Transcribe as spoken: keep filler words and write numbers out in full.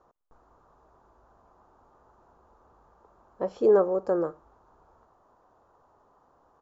афина вот она